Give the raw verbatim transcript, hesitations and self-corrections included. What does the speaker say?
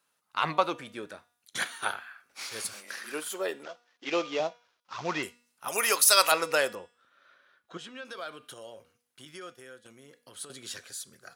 안 봐도 비디오다. 세상에 이럴 수가 있나? 일억이야? 아무리 아무리 역사가 다른다 해도 구십 년대 말부터 비디오 대여점이 없어지기 시작했습니다.